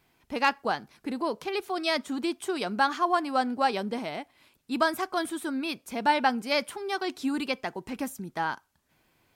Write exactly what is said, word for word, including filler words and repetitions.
백악관 그리고 캘리포니아 주디추 연방 하원의원과 연대해 이번 사건 수습 및 재발 방지에 총력을 기울이겠다고 밝혔습니다.